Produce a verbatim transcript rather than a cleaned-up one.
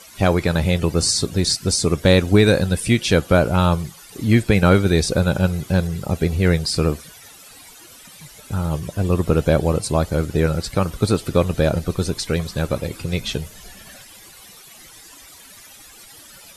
how we're going to handle this this this sort of bad weather in the future. But um, you've been over this, and and and I've been hearing sort of um, a little bit about what it's like over there, and it's kind of because it's forgotten about, and because Extreme's now got that connection.